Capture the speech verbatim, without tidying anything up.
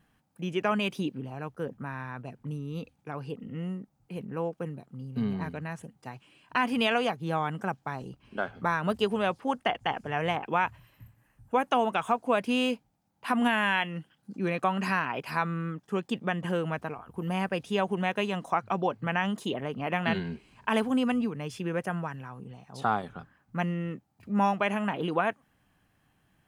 Digital Native อยู่แล้วเราเกิดมาแบบนี้เราเห็นเห็นโลกเป็นแบบนี้นะอ่ะก็น่าสนใจอ่ะทีนี้เราอยากย้อนกลับไปบางเมื่อกี้คุณแววพูดแตะๆไปแล้วแหละว่าว่าโตมากับครอบครัวที่ทำงานอยู่ในกองถ่ายทำธุรกิจบันเทิงมาตลอดคุณแม่ไปเที่ยวคุณแม่ก็ยังควักเอาบทมานั่งเขียนอะไรอย่างเงี้ยดังนั้นอะไรพวกนี้มันอยู่ในชีวิตประจำวันเราอยู่แล้วใช่ครับมันมองไปทางไหนหรือว่า